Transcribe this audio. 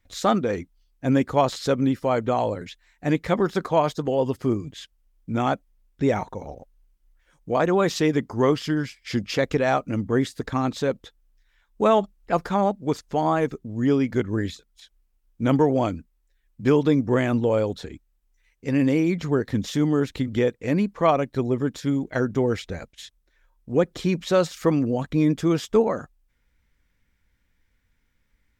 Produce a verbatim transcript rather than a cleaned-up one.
Sunday, and they cost seventy-five dollars. And it covers the cost of all the foods, not the alcohol. Why do I say that grocers should check it out and embrace the concept? Well, I've come up with five really good reasons. Number one, building brand loyalty. In an age where consumers can get any product delivered to our doorsteps, what keeps us from walking into a store?